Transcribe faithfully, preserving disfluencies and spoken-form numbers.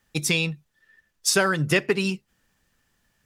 eighteen. Serendipity.